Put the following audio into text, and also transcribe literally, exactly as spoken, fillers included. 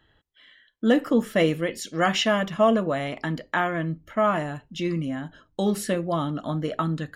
Local favourites Rashad Holloway and Aaron Pryor Junior also won on the undercard.